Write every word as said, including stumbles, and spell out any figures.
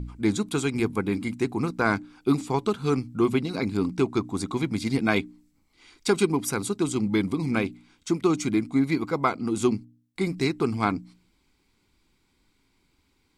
để giúp cho doanh nghiệp và nền kinh tế của nước ta ứng phó tốt hơn đối với những ảnh hưởng tiêu cực của dịch covid mười chín hiện nay. Trong chuyên mục Sản xuất tiêu dùng bền vững hôm nay, chúng tôi chuyển đến quý vị và các bạn nội dung Kinh tế tuần hoàn.